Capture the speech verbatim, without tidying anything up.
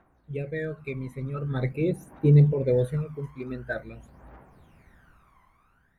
Ya veo que mi señor marqués tiene por devoción cumplimentarlas.